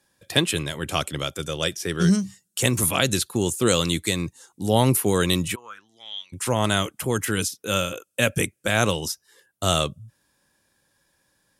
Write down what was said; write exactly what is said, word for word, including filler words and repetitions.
tension that we're talking about, that the lightsaber mm-hmm. can provide this cool thrill, and you can long for and enjoy long, drawn out, torturous, uh, epic battles. Uh,